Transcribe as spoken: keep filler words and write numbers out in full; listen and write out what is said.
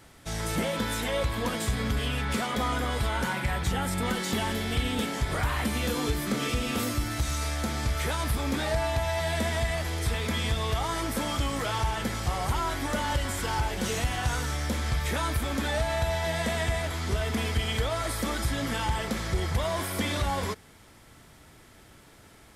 Take, take what you need, come on over, I got just what you need, right here with me. Come for me, take me along for the ride, I'll hop right inside, yeah. Come for me, let me be yours for tonight, we'll both feel alright.